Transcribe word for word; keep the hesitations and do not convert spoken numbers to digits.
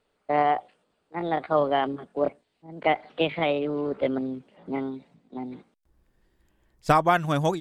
ก็นั่นล่ะเขาก็มากดมันก็แก้ไขอยู่แต่มันยังนั่นชาวบ้านห้วยฮก